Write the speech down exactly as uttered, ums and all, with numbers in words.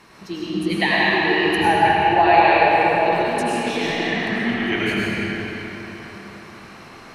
Genes and activities are required for differentiation.